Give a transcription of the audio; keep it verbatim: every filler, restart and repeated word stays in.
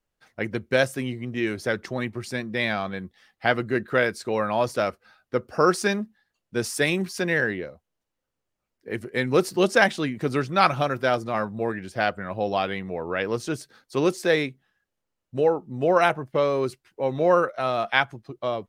like the best thing you can do is have twenty percent down and have a good credit score and all that stuff. The person, the same scenario. If and let's let's actually, because there's not a hundred thousand dollar mortgages happening a whole lot anymore, right? Let's just so let's say more more apropos or more uh, apropos, uh